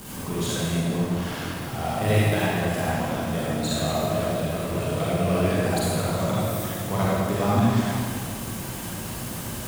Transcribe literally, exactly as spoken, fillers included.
Kulussa niin kuin erittäin erittäin paljon teollisia valtioita, joilla ei ole vertaista korona-tilanne.